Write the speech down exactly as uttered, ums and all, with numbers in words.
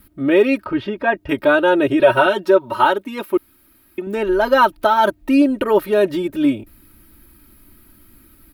मेरी खुशी का ठिकाना नहीं रहा जब भारतीय फुटबॉल टीम ने लगातार तीन ट्रॉफियां जीत लीं।